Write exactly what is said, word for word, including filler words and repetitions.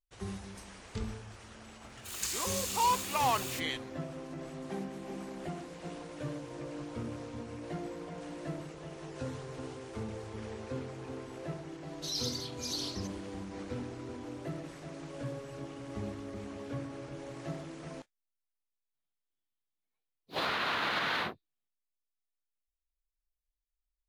U-Talk launching.